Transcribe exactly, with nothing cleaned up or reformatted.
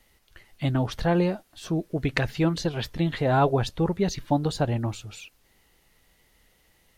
En Australia, su ubicación se restringe a aguas turbias y fondos arenosos.